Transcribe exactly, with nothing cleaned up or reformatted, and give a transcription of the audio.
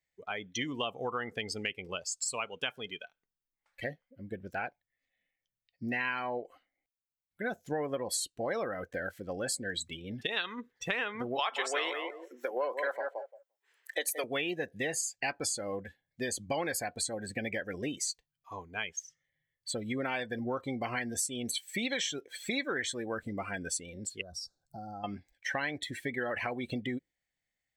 I do love ordering things and making lists, so I will definitely do that. Okay, I'm good with that. Now, I'm going to throw a little spoiler out there for the listeners, Dean. Tim, Tim, the, watch the yourself. Way, the, whoa, careful. careful. It's the way that this episode, this bonus episode, is going to get released. Oh, nice. So you and I have been working behind the scenes, feverish, feverishly working behind the scenes. Yes. Um, trying to figure out how we can do